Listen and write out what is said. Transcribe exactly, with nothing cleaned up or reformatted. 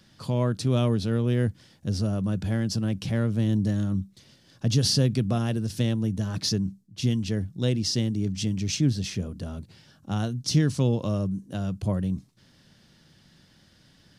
car two hours earlier as uh, my parents and I caravan down. I just said goodbye to the family dachshund, Ginger, Lady Sandy of Ginger. She was a show dog. Uh, tearful um, uh, parting.